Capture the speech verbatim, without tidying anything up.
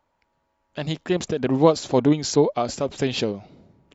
And he claims that the rewards for doing so are substantial.